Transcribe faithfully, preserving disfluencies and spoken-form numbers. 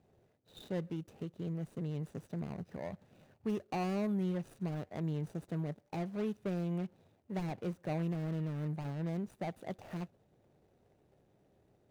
should be taking this immune system molecule. We all need a smart immune system with everything that is going on in our environments that's attack-